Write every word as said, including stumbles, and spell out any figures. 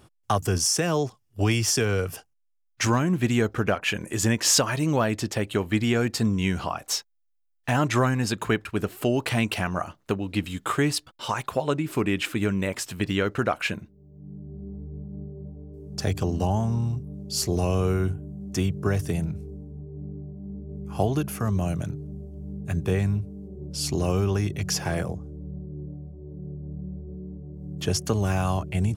Others sell, we serve. Drone video production is an exciting way to take your video to new heights. Our drone is equipped with a four K camera that will give you crisp, high-quality footage for your next video production. Take a long, slow, deep breath in. Hold it for a moment, and then slowly exhale. Just allow any